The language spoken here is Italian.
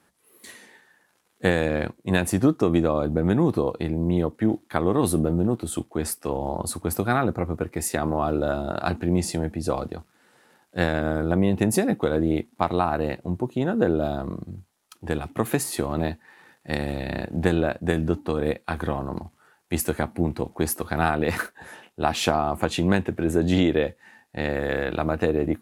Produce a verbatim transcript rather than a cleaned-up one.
Eh, innanzitutto vi do il benvenuto, il mio più caloroso benvenuto su questo, su questo canale, proprio perché siamo al, al primissimo episodio. Eh, la mia intenzione è quella di parlare un pochino del, della professione eh, del, del dottore agronomo, visto che appunto questo canale lascia facilmente presagire eh, la materia di,